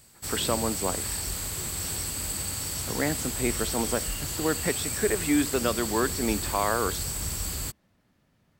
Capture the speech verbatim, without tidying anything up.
for someone's life. A ransom paid for someone's life. That's the word pitched. It could have used another word to mean tar or